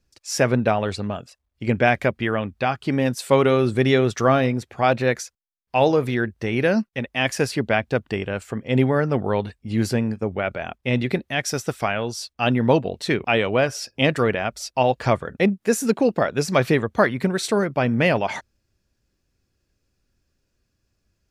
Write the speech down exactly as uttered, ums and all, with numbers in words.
seven dollars a month. You can back up your own documents, photos, videos, drawings, projects, all of your data, and access your backed up data from anywhere in the world using the web app. And you can access the files on your mobile too. iOS, Android apps, all covered. And this is the cool part. This is my favorite part. You can restore it by mail.